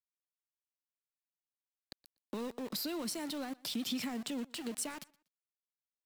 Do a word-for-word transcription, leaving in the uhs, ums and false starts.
我我所以我现在就来提提看，就这个家庭